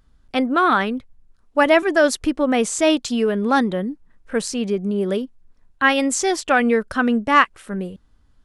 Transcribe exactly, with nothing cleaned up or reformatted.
And mind, whatever those people may say to you in London, proceeded Neelie, I insist on your coming back for me.